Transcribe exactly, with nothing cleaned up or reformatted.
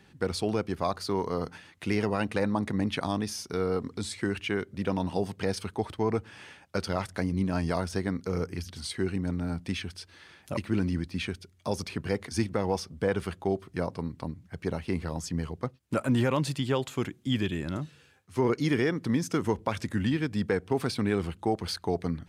Bij de solder heb je vaak zo uh, kleren waar een klein mankementje aan is, uh, een scheurtje die dan aan halve prijs verkocht worden. Uiteraard kan je niet na een jaar zeggen, uh, er zit een scheur in mijn uh, t-shirt, ja. ik wil een nieuwe t-shirt. Als het gebrek zichtbaar was bij de verkoop, ja, dan, dan heb je daar geen garantie meer op. Hè. Ja, en die garantie die geldt voor iedereen, hè? Voor iedereen, tenminste voor particulieren die bij professionele verkopers kopen.